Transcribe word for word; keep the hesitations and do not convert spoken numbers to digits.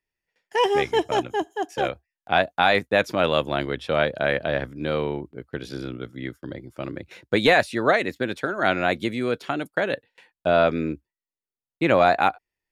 making fun of it. So I, I that's my love language. So I, I, I have no criticism of you for making fun of me. But yes, you're right. It's been a turnaround, and I give you a ton of credit. Um, you know, I, I